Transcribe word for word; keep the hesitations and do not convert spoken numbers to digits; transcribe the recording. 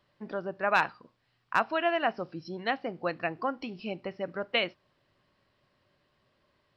centros de trabajo. Afuera de las oficinas se encuentran contingentes en protesta.